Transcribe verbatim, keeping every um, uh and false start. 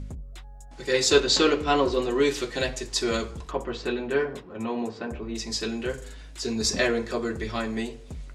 Okay, so the solar panels on the roof are connected to a copper cylinder, a normal central heating cylinder. It's in this airing cupboard behind me.